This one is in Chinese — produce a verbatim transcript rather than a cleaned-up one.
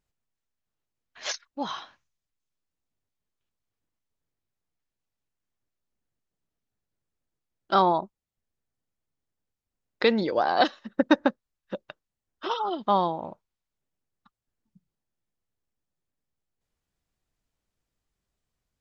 哇，哦，跟你玩，哦，